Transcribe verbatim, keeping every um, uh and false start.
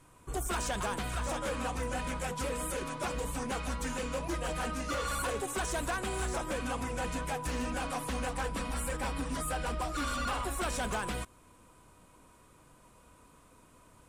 Kuflasha ndani kapena mwina dikajese kakufuna kutiyelo mwina kandi yese Kuflasha ndani kapena mwina dikatina kafuna kandi kuseka kuyisa namba ina Kuflasha ndani